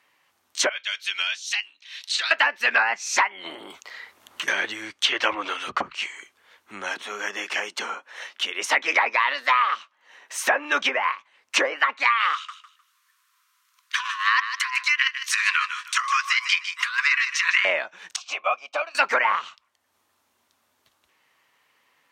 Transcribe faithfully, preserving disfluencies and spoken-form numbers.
茶田妻さん、茶田妻さん。我流獣の呼吸、的がでかいと切り裂きがいがあるぜ。三の牙食い裂きゃ。当然に食べるんじゃねえよ。しぼぎ取るぞこら。